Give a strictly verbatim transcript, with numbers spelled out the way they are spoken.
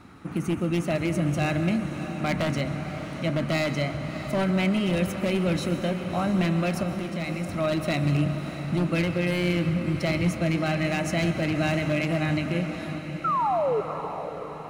किसी को भी सारे संसार में बांटा जाए या बताया जाए। फॉर मैनी ईयर्स, कई वर्षों तक, all members of the Chinese royal family, जो बड़े बड़े चाइनीज़ परिवार है, राजशाही परिवार है, बड़े घराने के,